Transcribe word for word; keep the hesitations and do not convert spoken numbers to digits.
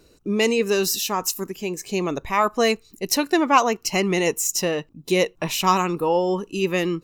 Many of those shots for the Kings came on the power play. It took them about like ten minutes to get a shot on goal even.